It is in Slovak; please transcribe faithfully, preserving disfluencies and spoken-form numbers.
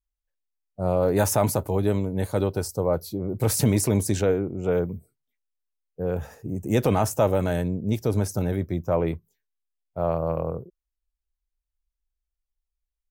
Uh, ja sám sa pôjdem nechať otestovať. Proste myslím si, že, že uh, je to nastavené. Nikto sme si to nevypýtali. Uh,